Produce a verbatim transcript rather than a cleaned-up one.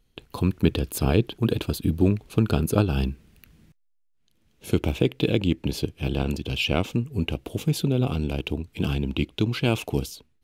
kommt mit der Zeit und etwas Übung von ganz allein. Für perfekte Ergebnisse erlernen Sie das Schärfen unter professioneller Anleitung in einem Diktum-Schärfkurs.